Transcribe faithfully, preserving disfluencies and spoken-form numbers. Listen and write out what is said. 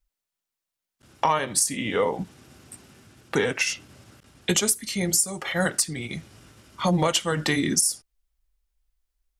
I'm C E O. Bitch. It just became so apparent to me how much of our days